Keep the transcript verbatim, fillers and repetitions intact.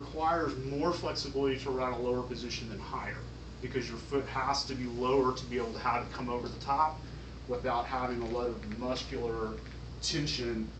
requires more flexibility to run a lower position than higher, because your foot has to be lower to be able to have it come over the top without having a lot of muscular tension